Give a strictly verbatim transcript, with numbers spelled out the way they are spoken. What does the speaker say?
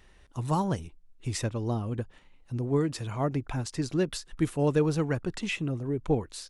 "A volley," he said aloud, and the words had hardly passed his lips before there was a repetition of the reports.